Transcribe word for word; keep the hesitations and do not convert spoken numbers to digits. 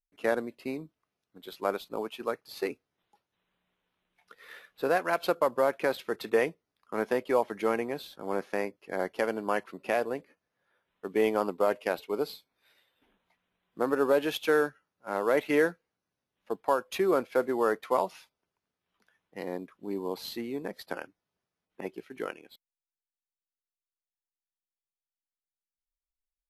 Academy team and just let us know what you'd like to see. So that wraps up our broadcast for today. I want to thank you all for joining us. I want to thank uh, Kevin and Mike from CADlink for being on the broadcast with us. Remember to register uh, right here for part two on February twelfth, and we will see you next time. Thank you for joining us.